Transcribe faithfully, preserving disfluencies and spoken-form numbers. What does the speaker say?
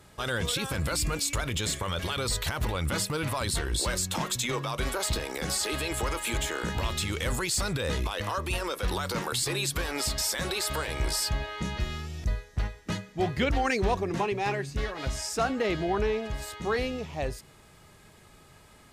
And Chief Investment Strategist from Atlantis Capital Investment Advisors. Wes talks to you about investing and saving for the future. Brought to you every Sunday by R B M of Atlanta Mercedes-Benz, Sandy Springs. Well, good morning. Welcome to Money Matters here on a Sunday morning. Spring has